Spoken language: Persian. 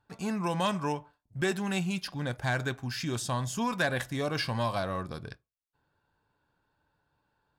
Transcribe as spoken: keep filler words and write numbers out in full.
این رمان رو بدون هیچ گونه پرده پوشی و سانسور در اختیار شما قرار داده.